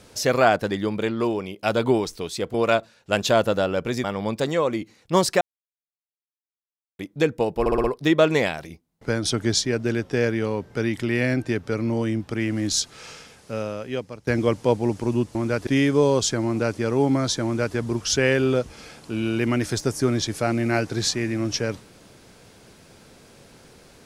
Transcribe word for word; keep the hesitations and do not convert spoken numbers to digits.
serrata degli ombrelloni ad agosto, sia ora lanciata dal presidente Montagnoli, non scappa del popolo dei balneari. Penso che sia deleterio per i clienti e per noi in primis. Uh, io appartengo al popolo produttivo, siamo andati a Tivo, siamo andati a Roma, siamo andati a Bruxelles, le manifestazioni si fanno in altre sedi, non certo